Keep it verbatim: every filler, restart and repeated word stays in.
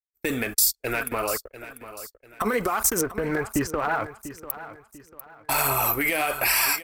Thin Mints, and that's my like. And that's my like. How many boxes of Thin Mints do you still have? Uh, we got